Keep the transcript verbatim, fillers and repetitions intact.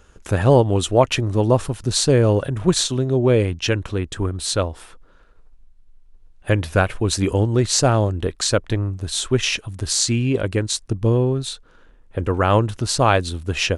The helm was watching the luff of the sail and whistling away gently to himself. And that was the only sound excepting the swish of the sea against the bows and around the sides of the ship.